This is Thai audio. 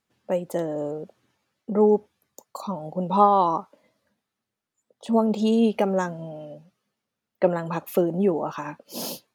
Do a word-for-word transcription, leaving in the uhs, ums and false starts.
ไปเจอรูปของคุณพ่อ ช่วงที่กำลัง กำลังพักฟื้นอยู่อะค่ะ